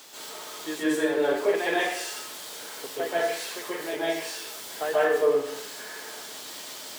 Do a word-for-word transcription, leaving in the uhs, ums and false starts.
using uh, quick connects, quick connects type of